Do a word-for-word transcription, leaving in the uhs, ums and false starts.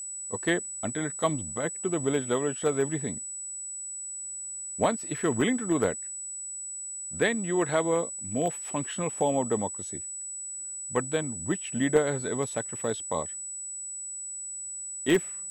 okay, until it comes back to the village level, which does everything. Once, if you are willing to do that, then you would have a more functional form of democracy. But then which leader has ever sacrificed power? If